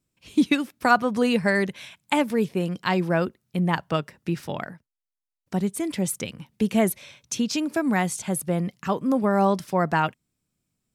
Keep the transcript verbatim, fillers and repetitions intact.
You've probably heard everything I wrote in that book before. But it's interesting because Teaching from Rest has been out in the world for about